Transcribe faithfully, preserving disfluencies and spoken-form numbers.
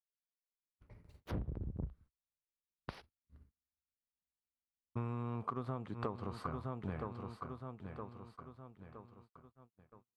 음, 그런 사람도 있다고 들었어요. 그런 사람도 있다고 들었어요. 그런 사람도 있다고 들었어요. 그런 사람도 있다고 들었어요.